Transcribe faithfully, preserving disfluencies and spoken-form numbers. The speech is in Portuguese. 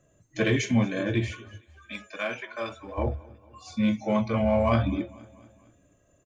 Três mulheres em traje casual se encontram ao ar livre.